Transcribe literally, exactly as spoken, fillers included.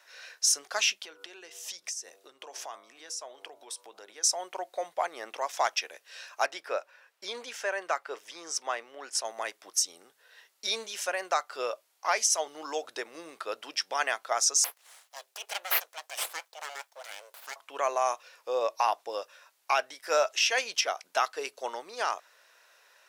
sunt ca și cheltuielile fixe într-o familie sau într-o gospodărie sau într-o companie, într-o afacere. Adică, indiferent dacă vinzi mai mult sau mai puțin, indiferent dacă ai sau nu loc de muncă, duci bani acasă, tu trebuie să plătești factura la curent, factura la uh, apă. Adică și aici, dacă economia